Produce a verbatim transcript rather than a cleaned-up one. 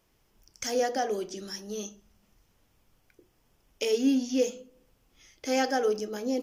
tayagala ogimanye eyiye tayagala ogimanye